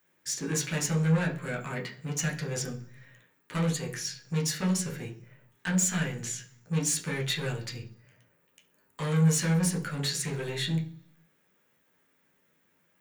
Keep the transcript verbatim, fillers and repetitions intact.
to this place on the web where art meets activism, politics meets philosophy, and science meets spirituality, all in the service of conscious evolution.